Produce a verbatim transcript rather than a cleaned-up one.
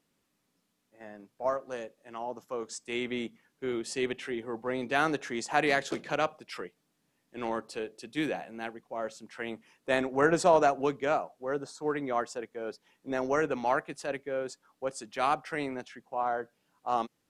and Bartlett and all the folks, Davey, who save a tree, who are bringing down the trees, how do you actually cut up the tree in order to, to do that? And that requires some training. Then where does all that wood go? Where are the sorting yards that it goes? And then where are the markets that it goes? What's the job training that's required? Um,